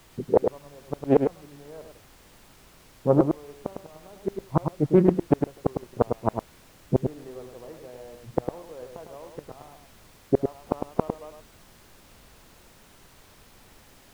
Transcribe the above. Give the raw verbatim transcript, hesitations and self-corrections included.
मतलब किसी भी लेवल का भाई गाओ तो ऐसा गाओ कि हाँ कि आप सात साल बाद